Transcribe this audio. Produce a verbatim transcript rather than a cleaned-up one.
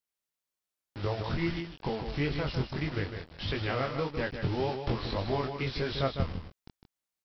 Don Gil confiesa su crimen, señalando que actuó por su amor insensato.